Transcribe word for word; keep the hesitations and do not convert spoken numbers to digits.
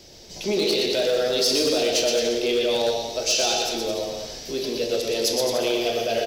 communicated better, or at least knew about each other, and gave it all a shot, if you will. We can get those bands more money, have a better